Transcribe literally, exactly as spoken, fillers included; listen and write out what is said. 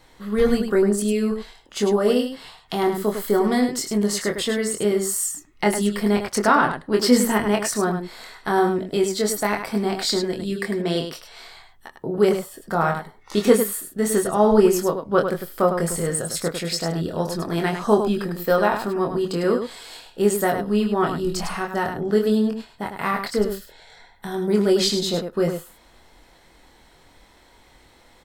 really brings you joy and fulfillment in the scriptures is as you connect to God, which is that next one, um, is just that connection that you can make with God. Because this is always what, what the focus is of scripture study ultimately. And I hope you can feel that from what we do, is that we want you to have that living, that active um, relationship with